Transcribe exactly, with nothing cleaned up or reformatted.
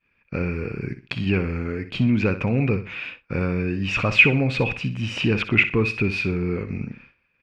euh, qui, euh, qui nous attendent. Euh, il sera sûrement sorti d'ici à ce que je poste ce,